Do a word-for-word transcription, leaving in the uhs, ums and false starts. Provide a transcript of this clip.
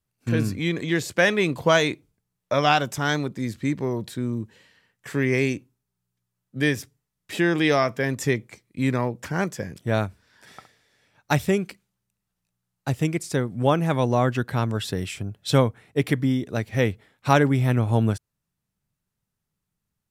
Because mm. you, you're spending quite a lot of time with these people to create this purely authentic, you know, content. Yeah. I think I think it's to, one, have a larger conversation. So it could be like, hey, how do we handle homelessness?